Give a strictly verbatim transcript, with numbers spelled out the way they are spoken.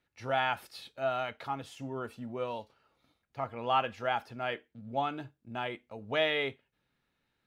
draft uh, connoisseur, if you will. Talking a lot of draft tonight. One night away.